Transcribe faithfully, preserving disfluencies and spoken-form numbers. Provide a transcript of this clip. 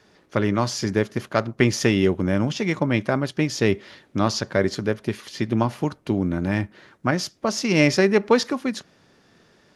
Falei, nossa, vocês devem ter ficado, pensei eu, né? Não cheguei a comentar, mas pensei, nossa, cara, isso deve ter sido uma fortuna, né? Mas paciência. Aí depois que eu fui